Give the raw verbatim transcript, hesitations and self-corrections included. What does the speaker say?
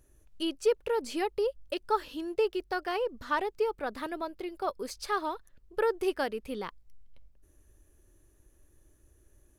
ଇଜିପ୍ଟର ଝିଅଟି ଏକ ହିନ୍ଦୀ ଗୀତ ଗାଇ ଭାରତୀୟ ପ୍ରଧାନମନ୍ତ୍ରୀଙ୍କ ଉତ୍ସାହ ବୃଦ୍ଧି କରିଥିଲା।